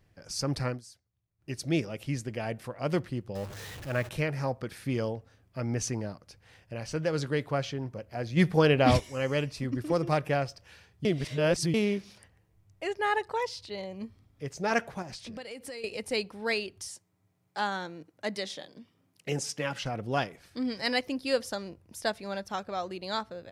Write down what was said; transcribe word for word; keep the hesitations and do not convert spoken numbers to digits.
sometimes it's me, like he's the guide for other people, and I can't help but feel I'm missing out. And I said that was a great question, but as you pointed out when I read it to you before the podcast, it's not a question. It's not a question. But it's a it's a great um, addition. And snapshot of life. Mm-hmm. And I think you have some stuff you want to talk about leading off of it.